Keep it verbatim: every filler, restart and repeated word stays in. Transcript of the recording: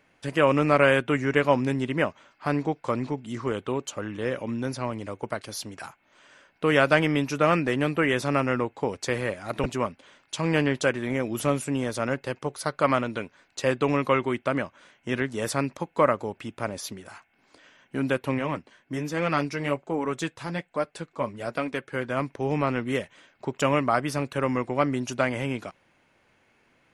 세계 어느 나라에도 유례가 없는 일이며 한국 건국 이후에도 전례 없는 상황이라고 밝혔습니다. 또 야당인 민주당은 내년도 예산안을 놓고 재해, 아동지원, 청년 일자리 등의 우선순위 예산을 대폭 삭감하는 등 제동을 걸고 있다며 이를 예산 폭거라고 비판했습니다. 윤 대통령은 민생은 안중에 없고 오로지 탄핵과 특검, 야당 대표에 대한 보호만을 위해 국정을 마비 상태로 몰고 간 민주당의 행위가